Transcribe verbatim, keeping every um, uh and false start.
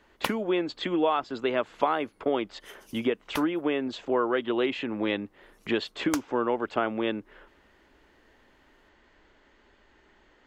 Two wins, two losses. They have five points. You get three wins for a regulation win, just two for an overtime win.